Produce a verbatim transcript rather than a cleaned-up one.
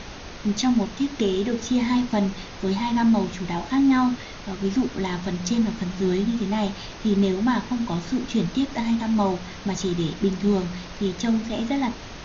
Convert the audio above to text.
Trong một thiết kế được chia hai phần với hai gam màu chủ đạo khác nhau, ví dụ là phần trên và phần dưới như thế này, thì nếu mà không có sự chuyển tiếp giữa hai gam màu mà chỉ để bình thường thì trông sẽ rất là